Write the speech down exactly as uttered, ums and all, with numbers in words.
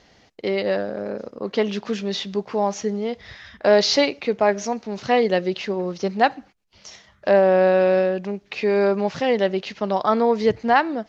et euh, auquel du coup je me suis beaucoup renseignée. Euh, je sais que par exemple mon frère il a vécu au Vietnam. Euh, donc euh, mon frère il a vécu pendant un an au Vietnam